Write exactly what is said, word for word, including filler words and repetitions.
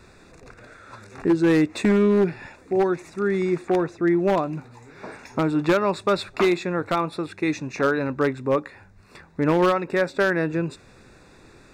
is a two four three four three one. There's a general specification or common specification chart in a Briggs book. We know we're on the cast iron engines.